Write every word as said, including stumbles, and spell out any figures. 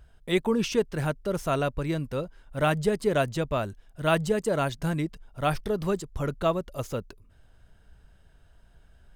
एकोणीसशे त्र्याहत्तर सालापर्यंत राज्याचे राज्यपाल राज्याच्या राजधानीत राष्ट्रध्वज फडकावत असत.